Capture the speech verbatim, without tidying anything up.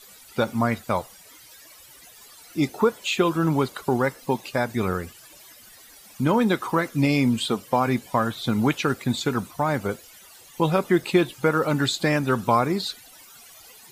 that might help. Equip children with correct vocabulary. Knowing the correct names of body parts and which are considered private will help your kids better understand their bodies